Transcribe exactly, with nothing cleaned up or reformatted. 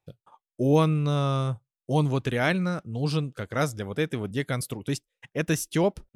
он, он вот реально нужен как раз для вот этой вот деконструкции. То есть это стёб